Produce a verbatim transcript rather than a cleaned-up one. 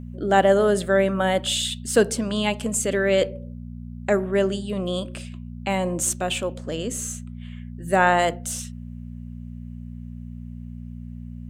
Laredo is very much, so to me, I consider it a really unique and special place that